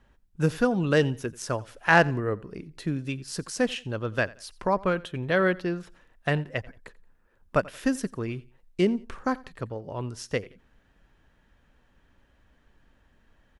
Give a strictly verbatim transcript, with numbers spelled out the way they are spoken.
The film lends itself admirably to the succession of events proper to narrative and epic, but physically impracticable on the stage.